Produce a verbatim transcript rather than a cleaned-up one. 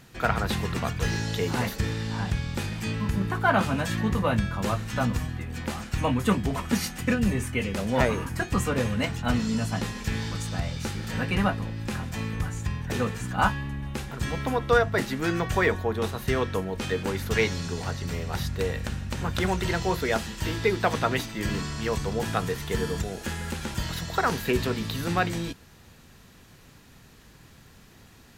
宝話し言葉という経緯です。はいはい、宝話し言葉に変わったのっていうのは、まあ、もちろん僕は知ってるんですけれども、はい、ちょっとそれをねあの皆さんにお伝えしていただければと考えています。はい、どうですか？もともとやっぱり自分の声を向上させようと思ってボイストレーニングを始めまして、まあ、基本的なコースをやっていて歌も試してみようと思ったんですけれども、そこからの成長に行き詰まり